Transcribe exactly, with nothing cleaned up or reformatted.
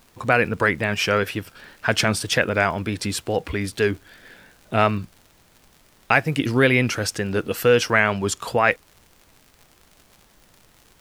about it in the breakdown show. If you've had a chance to check that out on B T Sport, please do. Um, I think it's really interesting that the first round was quite